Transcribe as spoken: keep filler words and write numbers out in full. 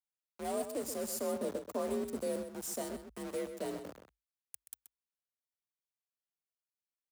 Relatives are sorted according to their descent and their tenure.